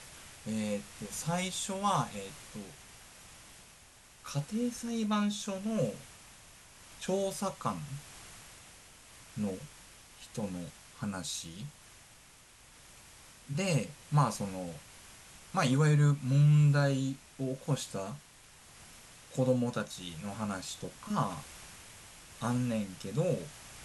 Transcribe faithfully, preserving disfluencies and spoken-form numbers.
えっと最初はえっと家庭裁判所の調査官の人の話で、まあそのまあいわゆる問題を起こした子供たちの話とかあんねんけど、